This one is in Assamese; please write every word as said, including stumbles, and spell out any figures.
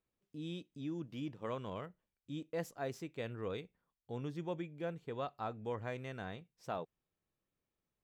এম.ই.ইউ.ডি. ধৰণৰ ইএচআইচি কেন্দ্ৰই অণুজীৱ বিজ্ঞান সেৱা আগবঢ়ায় নে নাই চাওক